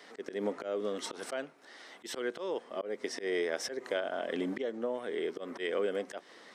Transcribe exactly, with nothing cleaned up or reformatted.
que tenemos cada uno de nuestros CEFAM, y sobre todo ahora que se acerca el invierno, eh, donde obviamente